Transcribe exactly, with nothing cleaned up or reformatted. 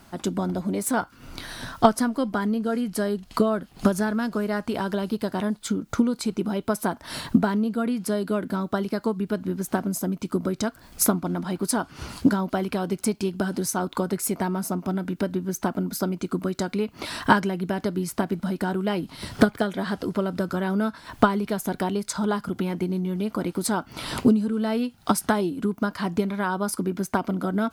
बाटो बन्द हुनेछ। अछामको बान्नीगढी जयगढ बजारमा गैराती आगलागीका कारण ठूलो क्षति भए पश्चात बान्नीगढी जयगढ गाउँपालिकाको विपद व्यवस्थापन समितिको बैठक सम्पन्न भएको छ। गाउँपालिका अध्यक्ष टेकबहादुर साउदको अध्यक्षतामा सम्पन्न विपद व्यवस्थापन समितिको बैठकले आगलागीबाट विस्थापित भएकाहरूलाई तत्काल राहत उपलब्ध गराउन पालिका सरकारले छ लाख रुपियाँ दिने निर्णय गरेको छ। उनीहरूलाई अस्थायी रूपमा खाद्यान्न र आवासको व्यवस्थापन गर्न